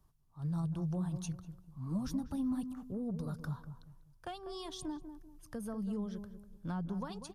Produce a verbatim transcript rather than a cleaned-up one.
А на одуванчик можно поймать облако? «Конечно», — сказал ежик. «На одуванчик